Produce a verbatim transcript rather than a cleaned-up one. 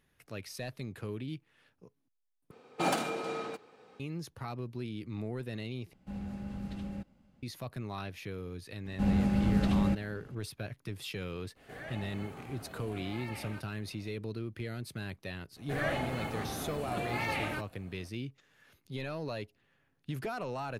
like Seth and Cody probably more than anything these fucking live shows, and then they appear on their respective shows, and then it's Cody, and sometimes he's able to appear on SmackDown. You know what I mean? Like, they're so outrageously fucking busy. You know, like, you've got a lot of